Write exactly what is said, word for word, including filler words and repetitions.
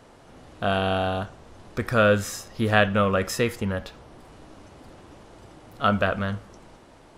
uh, because he had no like safety net. I'm Batman.